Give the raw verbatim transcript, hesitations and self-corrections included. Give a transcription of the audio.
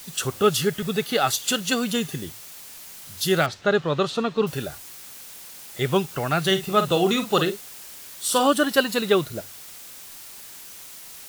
छोट झीटी को देखि आश्चर्य हो जाइथिली जे रास्तार प्रदर्शन करुथिला एवं टणा जाइथिबा दौड़ी उपरे सहजरे चली चली जाउथिला।